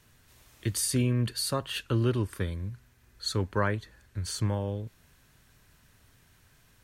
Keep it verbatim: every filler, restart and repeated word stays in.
It seemed such a little thing, so bright and small.